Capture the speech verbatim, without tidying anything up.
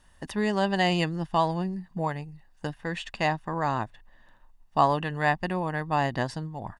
At three eleven a m the following morning, the first calf arrived, followed in rapid order by a dozen more.